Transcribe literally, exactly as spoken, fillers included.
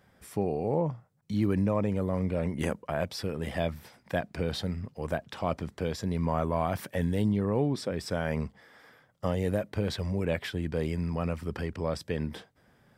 before, you were nodding along going, yep, I absolutely have that person or that type of person in my life. And then you're also saying, oh yeah, that person would actually be in one of the people I spend